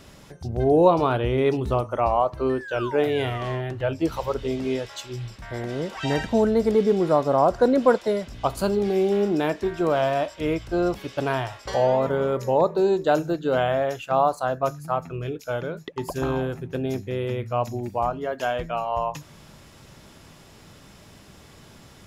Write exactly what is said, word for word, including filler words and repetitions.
वो हमारे मुज़ाकरात चल रहे हैं, जल्दी खबर देंगे। अच्छी हैं, नेट खोलने के लिए भी मुज़ाकरात करने पड़ते हैं। असल में नेट जो है एक फितना है और बहुत जल्द जो है शाह साहिबा के साथ मिलकर इस फितने पे काबू पा लिया जाएगा।